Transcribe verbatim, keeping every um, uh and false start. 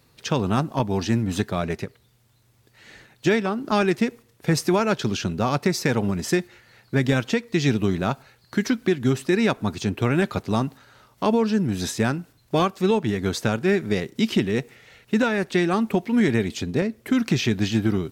Çalınan aborjin müzik aleti. Ceylan aleti festival açılışında ateş seremonisi ve gerçek dijiriduyla küçük bir gösteri yapmak için törene katılan aborjin müzisyen Bart Willoughby'ye gösterdi ve ikili Hidayet Ceylan toplum üyeleri içinde Türk işi dijidiru